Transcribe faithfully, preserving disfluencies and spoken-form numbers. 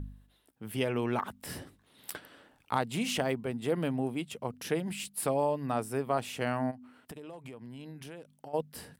wielu lat. A dzisiaj będziemy mówić o czymś, co nazywa się trylogią ninży od